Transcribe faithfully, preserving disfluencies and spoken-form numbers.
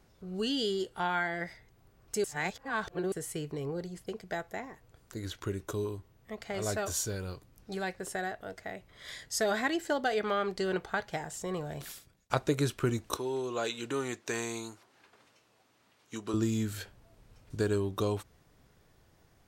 we are doing this evening. What do you think about that? I think it's pretty cool. Okay, I like so, the setup. You like the setup? Okay. So how do you feel about your mom doing a podcast anyway? I think it's pretty cool. Like, you're doing your thing. You believe that it will go.